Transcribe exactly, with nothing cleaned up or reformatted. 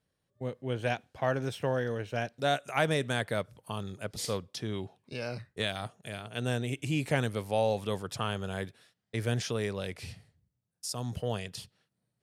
Was that part of the story, or was that that I made Mac up on episode two? Yeah, yeah, yeah. And then he, he kind of evolved over time, and I eventually, like, some point,